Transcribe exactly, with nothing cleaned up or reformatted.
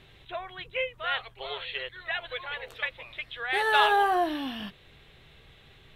Totally gave up. Bullshit. That was the time the Texan kicked your ass off.